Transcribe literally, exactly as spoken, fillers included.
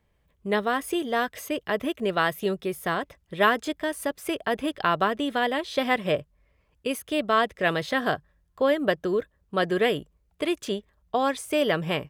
नवासी लाख से अधिक निवासियों के साथ राज्य का सबसे अधिक आबादी वाला शहर है, इसके बाद क्रमशः कोयंबटूर, मदुरई, त्रिची और सेलम हैं।